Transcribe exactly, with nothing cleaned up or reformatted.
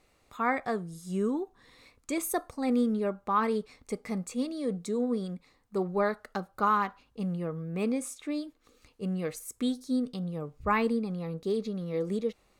part of you disciplining your body to continue doing the work of God in your ministry, in your speaking, in your writing, and your engaging in your leadership.